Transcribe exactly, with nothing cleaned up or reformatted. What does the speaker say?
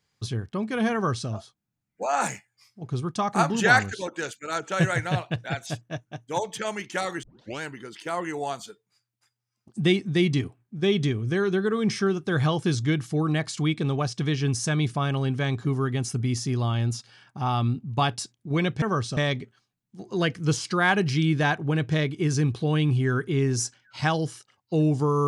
here. Don't get ahead of ourselves. Why? Well, because we're talking. I'm Blue jacked Bombers. About this, but I'll tell you right now, that's don't tell me Calgary's playing because Calgary wants it. They they do. They do. They're they're going to ensure that their health is good for next week in the West Division semifinal in Vancouver against the B C Lions. Um, but Winnipeg, like the strategy that Winnipeg is employing here is health over